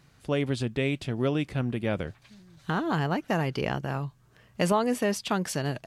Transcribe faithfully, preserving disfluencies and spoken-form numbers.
flavors a day to really come together. Ah, I like that idea, though. As long as there's chunks in it,